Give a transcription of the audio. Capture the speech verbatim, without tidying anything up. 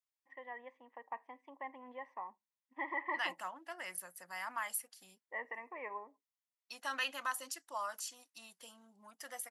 que eu já li, assim, foi quatrocentos e cinquenta em um dia só. Não, então, beleza, você vai amar isso aqui. É tranquilo. E também tem bastante plot e tem muito dessa